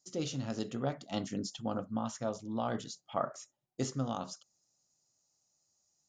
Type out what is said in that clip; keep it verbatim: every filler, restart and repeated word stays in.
The station has a direct entrance to one of Moscow's largest parks, Ismailovsky.